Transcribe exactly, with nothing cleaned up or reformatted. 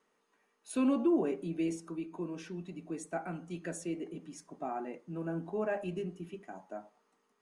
Sono due i vescovi conosciuti di questa antica sede episcopale, non ancora identificata.